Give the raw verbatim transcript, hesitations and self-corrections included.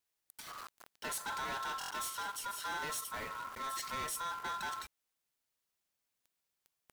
Das bedeutet, dass Zeit zu viel ist, weil du stehst.